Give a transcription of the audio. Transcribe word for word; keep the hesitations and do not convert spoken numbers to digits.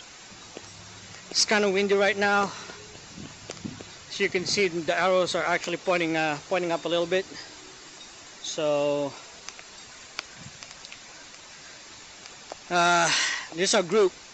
It's kind of windy right now. As you can see, the arrows are actually pointing uh, pointing up a little bit. So uh, this is our group.